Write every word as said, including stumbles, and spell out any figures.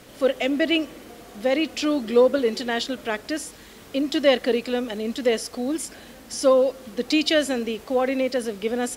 for embedding very true global international practice into their curriculum and into their schools. So the teachers and the coordinators have given us